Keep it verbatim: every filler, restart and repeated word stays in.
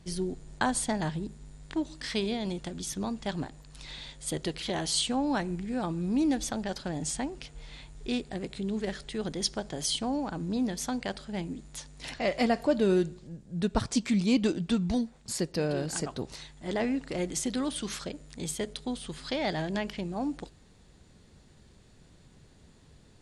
des eaux à Saint-Lary pour créer un établissement thermal. Cette création a eu lieu en mille neuf cent quatre-vingt-cinq et avec une ouverture d'exploitation en mille neuf cent quatre-vingt-huit. Elle, elle a quoi de, de particulier, de, de bon, cette, de, cette alors, eau elle a eu, elle, c'est de l'eau soufrée, et cette eau soufrée, elle a un agrément pour